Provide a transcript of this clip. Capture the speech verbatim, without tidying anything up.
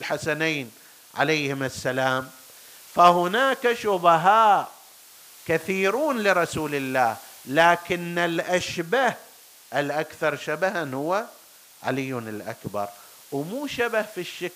الحسنين عليهما السلام، فهناك شبهاء كثيرون لرسول الله، لكن الأشبه الأكثر شبها هو علي الأكبر، ومو شبه في الشكل